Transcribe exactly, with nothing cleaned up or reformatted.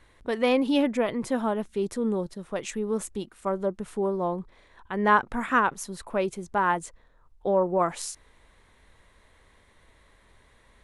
But then he had written to her a fatal note of which we will speak further before long, and that perhaps was quite as bad, or worse.